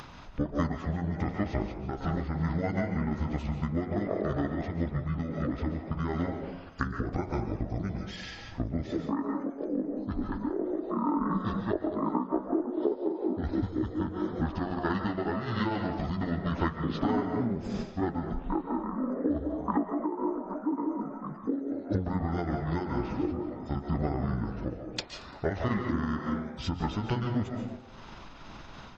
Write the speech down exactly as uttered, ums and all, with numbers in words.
Porque resumen muchas cosas. Nacimos el mismo año, mil novecientos treinta y cuatro, y los dos hemos vivido y nos hemos criado en Cuatraca, en Cuatro Caminos. Los dos. Nuestro mercadito de maravilla, nuestro cine de pizza y cristal. Hombre, verdad, navidades. Qué maravilla. Ángel, eh, se presentan libros.